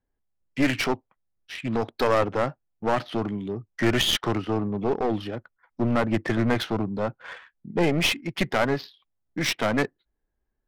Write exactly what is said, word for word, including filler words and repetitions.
birçok noktalarda ward zorunluluğu, görüş skoru zorunluluğu olacak. Bunlar getirilmek zorunda. Neymiş? İki tane, üç tane